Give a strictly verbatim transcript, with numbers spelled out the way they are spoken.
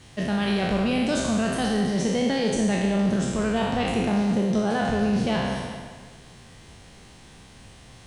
Alerta amarilla por vientos con rachas de entre setenta y ochenta kilómetros por hora prácticamente en toda la provincia.